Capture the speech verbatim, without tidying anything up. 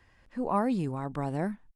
"Who are you, our brother?"